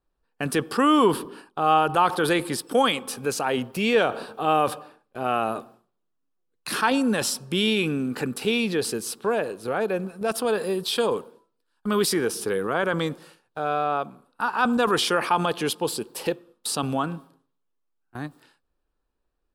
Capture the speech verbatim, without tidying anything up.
And to prove uh, Doctor Zaki's point, this idea of uh, kindness being contagious, it spreads, right? And that's what it showed. I mean, we see this today, right? I mean, uh, I- I'm never sure how much you're supposed to tip someone, right?